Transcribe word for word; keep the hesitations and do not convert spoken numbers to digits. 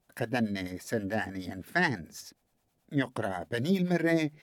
قدن سنداني فانس يقرأ بني المرة